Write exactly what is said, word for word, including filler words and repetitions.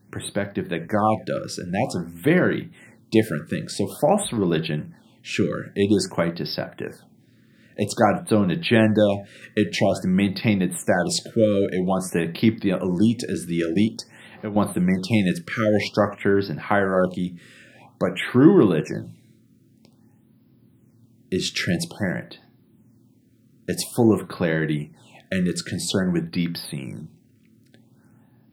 perspective that God does. And that's a very different thing. So false religion, sure, it is quite deceptive. It's got its own agenda. It tries to maintain its status quo. It wants to keep the elite as the elite. It wants to maintain its power structures and hierarchy. But true religion is transparent. It's full of clarity, and it's concerned with deep seeing.